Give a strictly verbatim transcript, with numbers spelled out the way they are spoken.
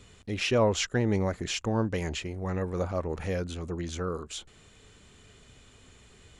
A shell screaming like a storm banshee went over the huddled heads of the reserves.